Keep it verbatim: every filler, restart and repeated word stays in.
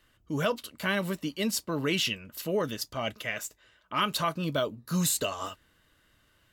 who helped kind of with the inspiration for this podcast. I'm talking about Gustav.